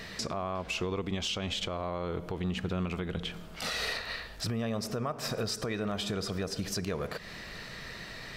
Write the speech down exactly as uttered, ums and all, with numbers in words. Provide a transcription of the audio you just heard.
A przy odrobinie szczęścia powinniśmy ten mecz wygrać. Zmieniając temat, sto jedenaście resowiackich cegiełek.